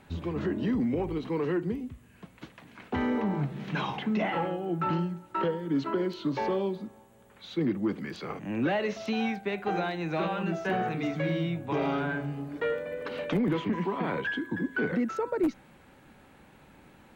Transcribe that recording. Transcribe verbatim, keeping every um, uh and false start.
This is gonna hurt you more than it's gonna hurt me. No, Dad. All beef patty, special sauce. Sing it with me, son. Lettuce, cheese, pickles, onions on the Sesame Street bun. And we got some fries, too. Yeah. Did somebody...